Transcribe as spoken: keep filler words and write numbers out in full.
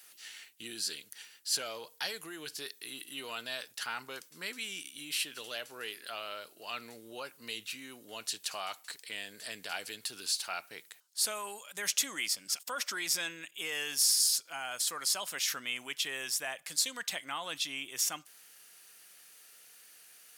using. So I agree with the, you on that, Tom, but maybe you should elaborate uh, on what made you want to talk and, and dive into this topic. So there's two reasons. First reason is uh, sort of selfish for me, which is that consumer technology is something